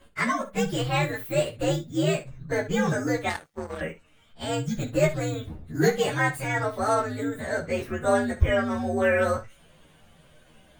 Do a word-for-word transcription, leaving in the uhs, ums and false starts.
I don't think it has a set date yet, but be on the lookout for it. And you can definitely look at my channel for all the news and updates regarding the paranormal world.